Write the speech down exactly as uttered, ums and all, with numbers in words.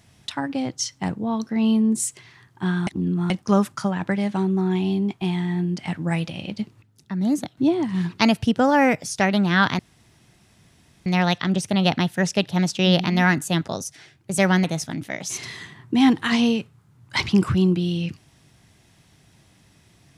Target, at Walgreens, um, at Glove Collaborative online, and at Rite Aid. Amazing. Yeah. And if people are starting out and and they're like, I'm just going to get my first good chemistry and there aren't samples, is there one like this one first? Man, I, I mean, Queen Bee.